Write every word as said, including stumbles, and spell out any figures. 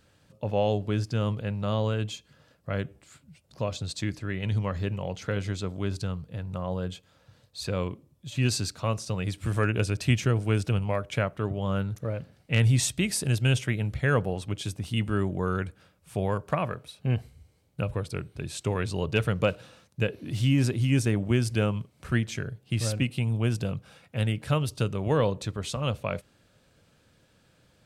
of all wisdom and knowledge, right? Colossians two three, in whom are hidden all treasures of wisdom and knowledge. So Jesus is constantly, he's referred to as a teacher of wisdom in Mark chapter one. Right. And he speaks in his ministry in parables, which is the Hebrew word for Proverbs. Mm. Now, of course, the story is a little different, but that he's he is a wisdom preacher. He's right. speaking wisdom, and he comes to the world to personify